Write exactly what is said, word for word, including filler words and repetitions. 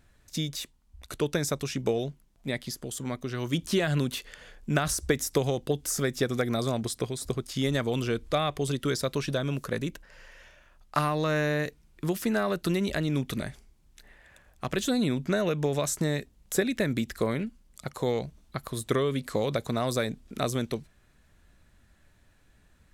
zistiť, kto ten Satoshi bol, nejakým spôsobom akože ho vytiahnuť naspäť z toho podsvetia, to tak nazvem, alebo z toho, z toho tieňa von, že tá, pozri, tu je Satoshi, dajme mu kredit. Ale vo finále to není ani nutné. A prečo není nutné? Lebo vlastne celý ten Bitcoin ako, ako zdrojový kód, ako naozaj, nazvem to